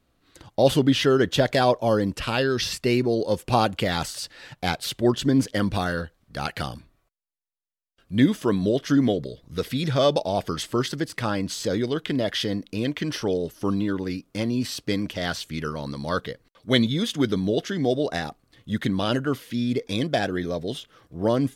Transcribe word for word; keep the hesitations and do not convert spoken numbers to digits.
Also, be sure to check out our entire stable of podcasts at sportsmans empire dot com. New from Moultrie Mobile, the Feed Hub offers first-of-its-kind cellular connection and control for nearly any spin cast feeder on the market. When used with the Moultrie Mobile app, you can monitor feed and battery levels, run